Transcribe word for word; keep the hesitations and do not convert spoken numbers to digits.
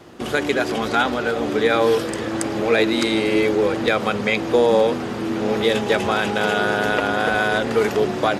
Kita sama-sama dengan beliau mulai di zaman Menko, kemudian zaman uh, dua ribu empat